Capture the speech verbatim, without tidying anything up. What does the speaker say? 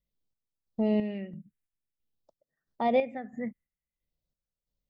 हम्म। अरे सबसे।